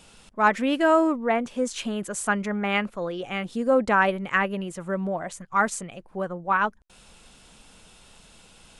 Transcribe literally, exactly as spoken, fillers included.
Rodrigo rent his chains asunder manfully, and Hugo died in agonies of remorse and arsenic with a wild